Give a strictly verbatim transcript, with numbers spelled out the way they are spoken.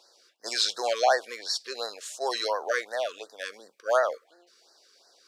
Niggas is doing life. Niggas is still in the four yard right now looking at me proud.